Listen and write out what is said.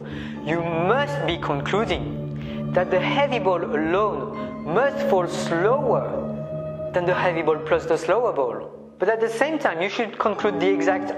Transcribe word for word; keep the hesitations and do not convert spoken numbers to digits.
You must be concluding that the heavy ball alone must fall slower than the heavy ball plus the slower ball. But at the same time, you should conclude the exact